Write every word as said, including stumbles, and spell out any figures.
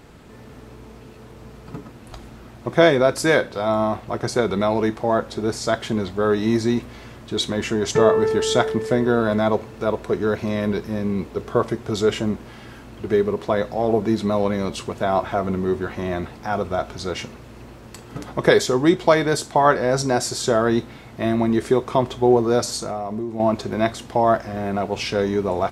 Okay, that's it. Uh, like I said, the melody part to this section is very easy. Just make sure you start with your second finger, and that'll that'll put your hand in the perfect position to be able to play all of these melody notes without having to move your hand out of that position. Okay, so replay this part as necessary, and when you feel comfortable with this, uh, move on to the next part, and I will show you the left